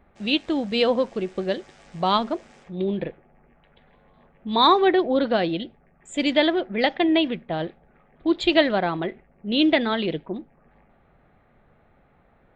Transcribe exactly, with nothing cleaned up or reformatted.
வீட்டு உபயோக குறிப்புகள் பாகம் மூன்று. மாவடு ஊறுகாயில் சிறிதளவு விளக்கெண்ணெய் விட்டால் பூச்சிகள் வராமல் நீண்ட நாள் இருக்கும்.